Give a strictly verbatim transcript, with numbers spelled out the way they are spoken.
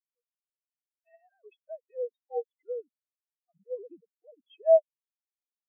And I respect Eric's full truth. I'm willing to play chess.